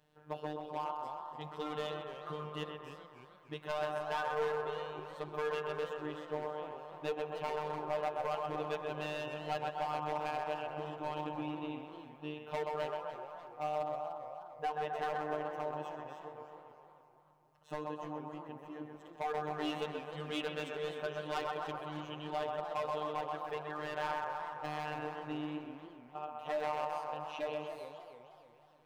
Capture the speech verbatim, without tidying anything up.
including who did it, because that would be subverting the mystery story. They would tell you right up front who the victim is and when the crime will happen and who's going to be the, the culprit. Uh, that would be a terrible way to tell a mystery story, so that you wouldn't be confused. Part of the reason you read a mystery is because you like the confusion, you like the puzzle, you like to figure it out, and the uh, chaos and chase